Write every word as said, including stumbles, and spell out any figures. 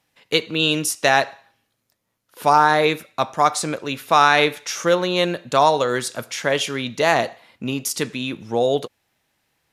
It means that five, approximately five trillion dollars of Treasury debt needs to be rolled